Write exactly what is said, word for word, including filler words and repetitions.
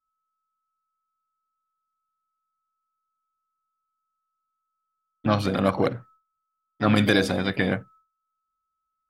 No sé, no lo jugué. No me interesa esa que era.